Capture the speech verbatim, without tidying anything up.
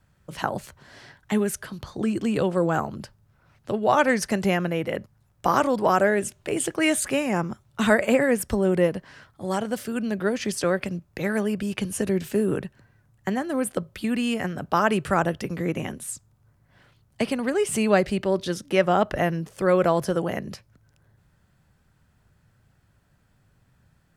of health. I was completely overwhelmed. The water's contaminated. Bottled water is basically a scam. Our air is polluted. A lot of the food in the grocery store can barely be considered food. And then there was the beauty and the body product ingredients. I can really see why people just give up and throw it all to the wind.